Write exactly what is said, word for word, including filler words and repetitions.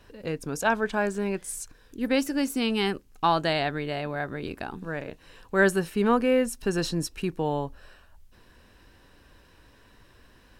It's most advertising. It's You're basically seeing it all day, every day, wherever you go. Right. Whereas the female gaze positions people